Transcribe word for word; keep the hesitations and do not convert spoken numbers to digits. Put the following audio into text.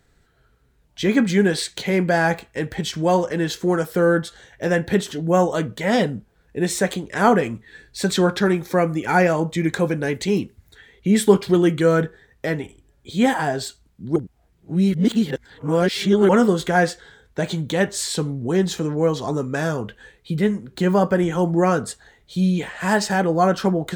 Jacob Junis came back and pitched well in his four and a thirds, and then pitched well again in his second outing since returning from the I L due to covid nineteen. He's looked really good, and he has we one of those guys that can get some wins for the Royals on the mound. He didn't give up any home runs. He has had a lot of trouble